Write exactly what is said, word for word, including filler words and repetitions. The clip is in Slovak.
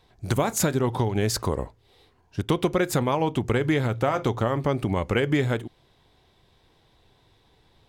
dvadsať rokov neskoro. Že toto predsa malo tu prebiehať, táto kampaň tu má prebiehať.